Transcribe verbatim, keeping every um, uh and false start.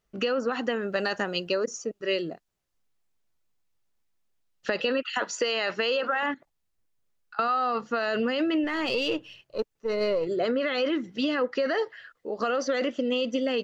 اتجوز واحدة من بناتها، ما يتجوز سندريلا. فكانت حبساها، فهي بقى اه فالمهم انها ايه ات... الامير عرف بيها وكده، وخلاص، وعرف ان هي دي اللي